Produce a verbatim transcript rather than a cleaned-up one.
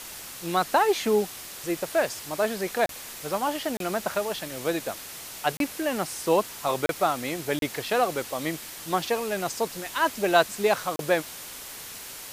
מתישהו זה יתפס, מתישהו זה יקרה. וזה משהו שאני לומד את החבר'ה שאני עובד איתם. עדיף לנסות הרבה פעמים ולהיכשל הרבה פעמים, מאשר לנסות מעט ולהצליח הרבה.